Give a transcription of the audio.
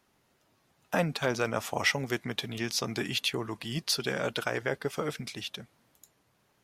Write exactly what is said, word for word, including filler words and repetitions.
Einen Teil seiner Forschung widmete Nilsson der Ichthyologie, zu der er drei Werke veröffentlichte.